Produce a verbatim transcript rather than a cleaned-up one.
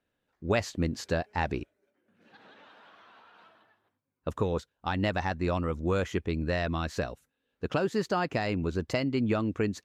Westminster Abbey. Of course, I never had the honour of worshipping there myself. The closest I came was attending young Prince